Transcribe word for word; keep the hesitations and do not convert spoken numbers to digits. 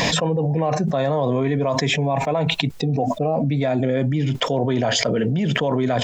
Sonra da bugün artık dayanamadım. Öyle bir ateşim var falan ki gittim doktora, bir geldim eve bir torba ilaçla, böyle bir torba ilaç